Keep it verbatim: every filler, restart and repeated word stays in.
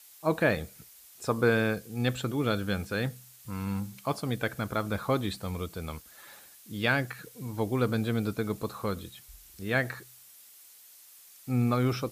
Okej, co by nie przedłużać więcej, mm, o co mi tak naprawdę chodzi z tą rutyną? Jak w ogóle będziemy do tego podchodzić? Jak no już od